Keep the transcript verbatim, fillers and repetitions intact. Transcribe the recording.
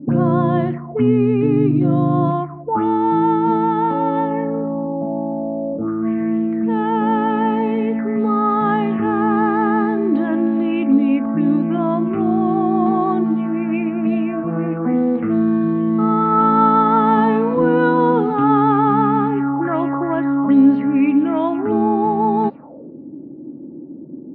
I see your face. Take my hand and lead me to the morning. I will ask no questions, read no